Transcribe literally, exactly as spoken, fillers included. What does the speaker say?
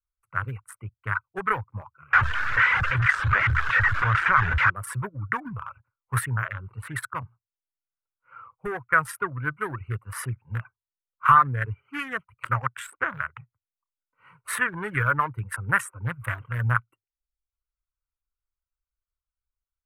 Stavetssticka och bråkmakare. Expert på att framkalla svordomar hos sina äldre syskon. Håkans storebror heter Sune. Han är helt klart störd. Sune gör någonting som nästan är värre än att